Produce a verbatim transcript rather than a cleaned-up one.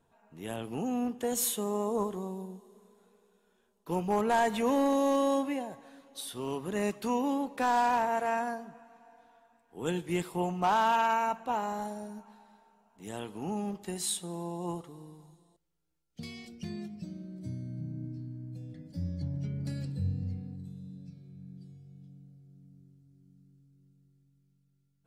de algún tesoro, como la lluvia sobre tu cara, o el viejo mapa de algún tesoro.